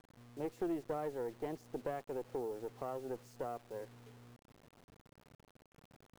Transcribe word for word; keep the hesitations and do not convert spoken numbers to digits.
Make sure these dies are against the back of the tool. There's a positive stop there.